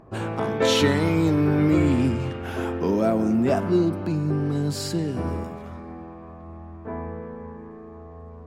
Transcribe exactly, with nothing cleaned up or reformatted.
Unchain me, or I will never be myself.